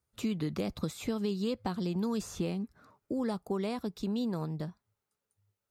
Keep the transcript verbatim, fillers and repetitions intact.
d'être surveillé par les Noétiens ou la colère qui m'inonde.